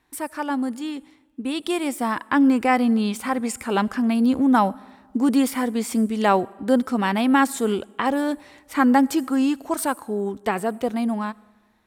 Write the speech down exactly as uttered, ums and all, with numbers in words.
आसा खालामो दि बे गेरेजआ आंनि गारिनि सार्भिस खालामखांनायनि उनाव गुदि सार्भिसिं बिलआव दोनखोमानाय मासुल आरो सानदांथि गैयै खर्साखौ दाजाबदेरनाय नङा।